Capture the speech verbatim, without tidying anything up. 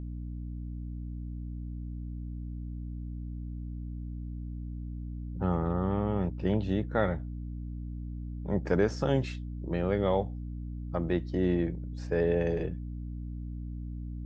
Ah, entendi, cara. Interessante, bem legal saber que você é